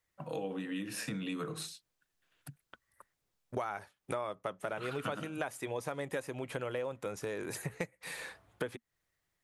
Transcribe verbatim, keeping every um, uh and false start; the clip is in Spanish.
o vivir sin libros. Buah, no, pa- para mí es muy fácil, lastimosamente hace mucho no leo, entonces prefiero